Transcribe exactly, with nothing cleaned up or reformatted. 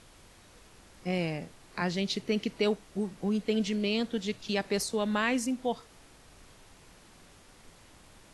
é, a gente tem que ter o, o, o entendimento de que a pessoa mais importante